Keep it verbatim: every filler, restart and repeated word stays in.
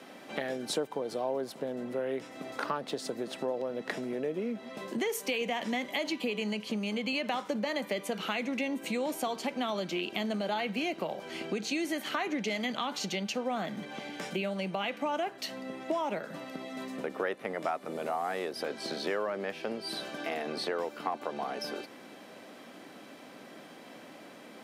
And Servco has always been very conscious of its role in the community. This day, that meant educating the community about the benefits of hydrogen fuel cell technology and the Mirai vehicle, which uses hydrogen and oxygen to run. The only byproduct? Water. The great thing about the Mirai is that it's zero emissions and zero compromises.